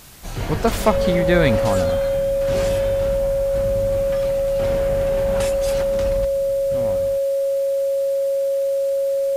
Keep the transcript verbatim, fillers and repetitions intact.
What the fuck are you doing, Connor?